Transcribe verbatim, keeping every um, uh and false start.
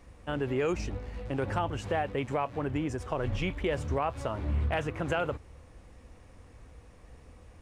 down to the ocean. And to accomplish that, they drop one of these. It's called a G P S drop sign. As it comes out of the